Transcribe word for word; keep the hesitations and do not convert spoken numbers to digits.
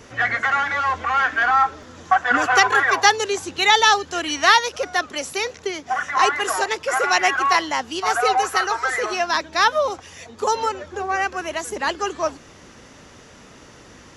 No están respetando ni siquiera las autoridades que están presentes. Hay personas que se van a quitar la vida si el desalojo se lleva a cabo. ¿Cómo no van a poder hacer algo el gobierno?